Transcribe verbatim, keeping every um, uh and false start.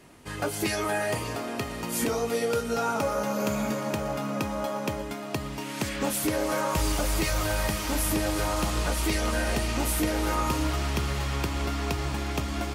I feel rain, fill me with love. I feel wrong, I feel right, I feel wrong, I feel right, I feel wrong.